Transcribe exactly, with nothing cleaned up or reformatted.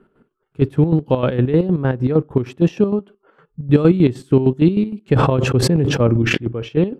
که تو اون قائله مدیار کشته شد. دایی سوقی که حاج حسین چارگوشلی باشه